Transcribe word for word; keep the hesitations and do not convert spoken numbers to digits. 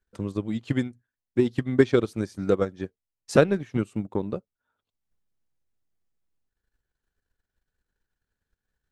hayatımızda. Bu iki bin ve iki bin beş arası nesilde bence. Sen ne düşünüyorsun bu konuda?